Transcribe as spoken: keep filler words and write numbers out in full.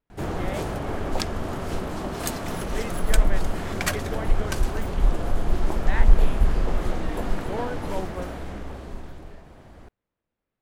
Okay? Ladies and gentlemen, it's going to go to three people. That means Lawrence over.